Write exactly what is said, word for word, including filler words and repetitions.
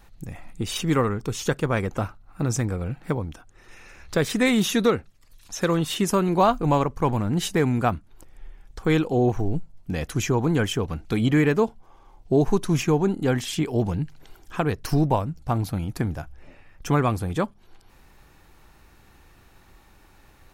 네, 이 십일월을 또 시작해봐야겠다 하는 생각을 해봅니다. 자, 시대 이슈들 새로운 시선과 음악으로 풀어보는 시대음감. 토요일 오후 네, 두 시 오 분, 열 시 오 분, 또 일요일에도 오후 두 시 오 분, 열 시 오 분 하루에 두 번 방송이 됩니다. 주말 방송이죠.